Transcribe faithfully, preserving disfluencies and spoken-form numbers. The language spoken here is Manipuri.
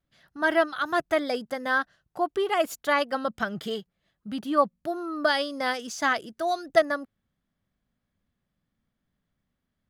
ꯃꯔꯝ ꯑꯃꯇ ꯂꯩꯇꯅ ꯀꯣꯄꯤꯔꯥꯏꯠ ꯁ꯭ꯇ꯭ꯔꯥꯏꯛ ꯑꯃ ꯐꯪꯈꯤ꯫ ꯚꯤꯗꯤꯑꯣ ꯄꯨꯝꯕ ꯑꯩꯅ ꯏꯁꯥ ꯏꯇꯣꯝꯇ ꯅꯝ